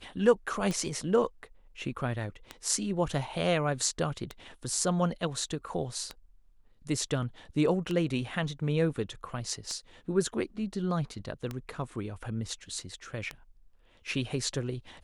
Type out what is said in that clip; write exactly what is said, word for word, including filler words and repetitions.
"Look, Chrysis, look!" she cried out. "See what a hare I've started for someone else to course." This done, the old lady handed me over to Chrysis, who was greatly delighted at the recovery of her mistress's treasure. She hastily